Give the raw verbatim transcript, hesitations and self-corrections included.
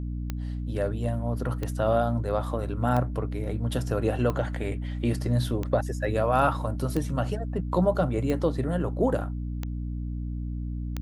y habían otros que estaban debajo del mar, porque hay muchas teorías locas que ellos tienen sus bases ahí abajo. Entonces, imagínate cómo cambiaría todo, sería una locura.